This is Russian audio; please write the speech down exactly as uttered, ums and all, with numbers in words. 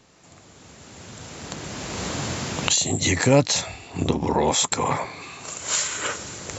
синдикат дубровского.